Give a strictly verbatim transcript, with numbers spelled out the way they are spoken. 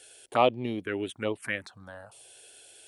God knew there was no phantom there.